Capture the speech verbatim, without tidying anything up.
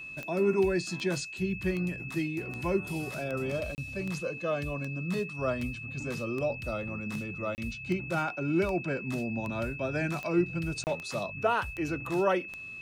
I would always suggest keeping the vocal area and things that are going on in the mid-range, because there's a lot going on in the mid-range. Keep that a little bit more mono, but then open the tops up. That is a great